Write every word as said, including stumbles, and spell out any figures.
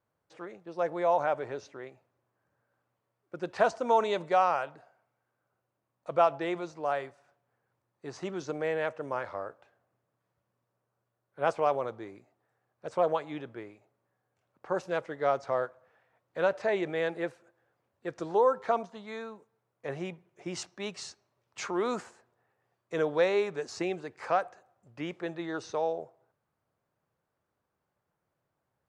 history, just like we all have a history. But the testimony of God about David's life is he was a man after my heart. And that's what I want to be. That's what I want you to be. A person after God's heart. And I tell you, man, if if the Lord comes to you and he, he speaks truth in a way that seems to cut deep into your soul,